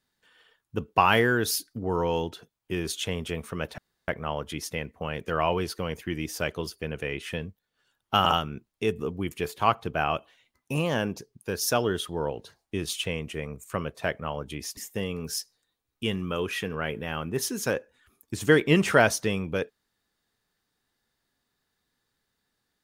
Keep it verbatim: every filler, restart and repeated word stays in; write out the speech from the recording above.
The buyer's world is changing from a te- technology standpoint. They're always going through these cycles of innovation. Um, it, we've just talked about, and the seller's world is changing from a technology things in motion right now. And this is a, it's very interesting, but